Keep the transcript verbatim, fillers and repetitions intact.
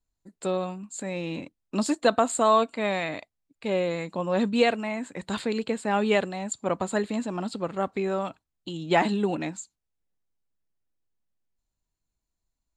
Esto, sí. No sé si te ha pasado que, que cuando es viernes, estás feliz que sea viernes, pero pasa el fin de semana súper rápido y ya es lunes.